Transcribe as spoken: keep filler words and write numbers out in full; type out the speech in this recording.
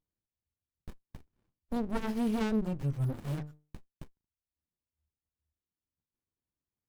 Ugwu ahịhịa ndị juru na ya.